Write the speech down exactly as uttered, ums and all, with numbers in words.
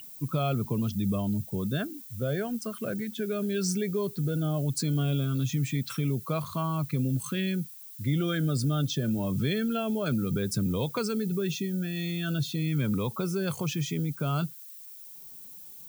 קהל וכל מה שדיברנו קודם, והיום צריך להגיד שגם יש זליגות בין הערוצים האלה, אנשים שהתחילו ככה כמומחים, גילו עם הזמן שהם אוהבים לעמוד, הם לא, בעצם לא כזה מתביישים אנשים, הם לא כזה חוששים מקהל,